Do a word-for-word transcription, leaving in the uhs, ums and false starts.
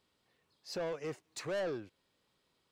So if twelve